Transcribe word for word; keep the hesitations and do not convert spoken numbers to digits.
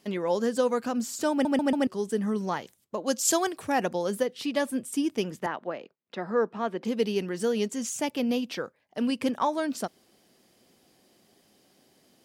One-year-old has overcome so many obstacles in her life, but what's so incredible is that she doesn't see things that way. To her, positivity and resilience is second nature, and we can all learn something.